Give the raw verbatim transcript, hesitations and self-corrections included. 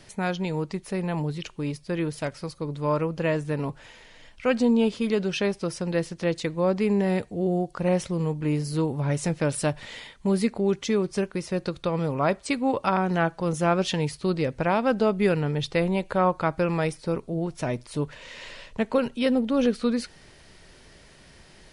snažni uticaj na muzičku istoriju saksonskog dvora u Drezdenu. Rođen je hiljadu šessto osamdeset treće. godine u Kreslunu blizu Weissenfelsa. Muziku učio u crkvi Svetog Tome u Leipzigu, a nakon završenih studija prava dobio nameštenje kao kapelmajstor u Zeitzu. Nakon jednog dužeg studijskog